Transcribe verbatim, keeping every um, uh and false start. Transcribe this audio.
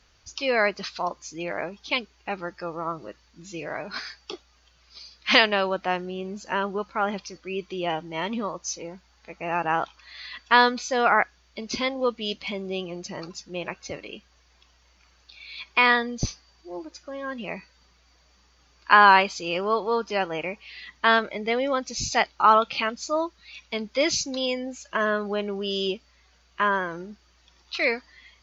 Let's do our default zero. You can't ever go wrong with zero. I don't know what that means. Um, we'll probably have to read the uh, manual to figure that out. Um, so our intent will be pending intent main activity. And well, what's going on here? Ah, I see. We'll we'll do that later. Um, and then we want to set auto cancel, and this means um, when we um, true